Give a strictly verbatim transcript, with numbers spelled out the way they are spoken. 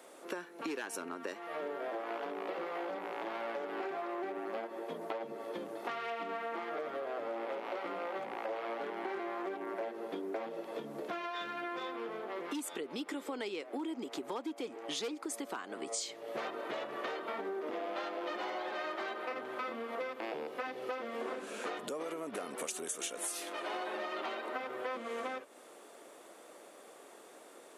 i razonode. Ispred mikrofona je urednik i voditelj Željko Stefanović. Dobar vam dan, poštovani slušalci.